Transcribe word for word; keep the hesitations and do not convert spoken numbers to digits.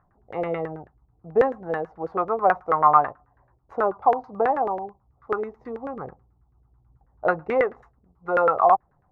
and business, which was a restaurant, to post bail for these two women against the